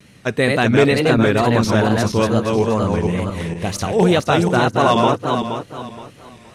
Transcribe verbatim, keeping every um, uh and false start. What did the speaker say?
eteenpäin menestään meidän omassa elämässä tuolta urheiluun. Tässä ohjataan sitä palaamaan.